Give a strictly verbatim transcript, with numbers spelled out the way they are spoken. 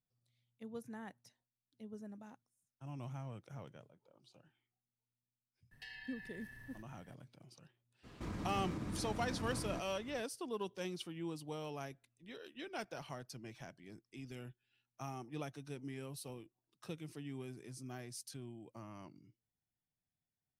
It was not. It was in a box. I don't know how it, how it got like that. I'm sorry. You okay? I don't know how it got like that. I'm sorry. Um, so vice versa. Uh, yeah, it's the little things for you as well. Like you're you're not that hard to make happy either. Um, you like a good meal, so cooking for you is is nice to um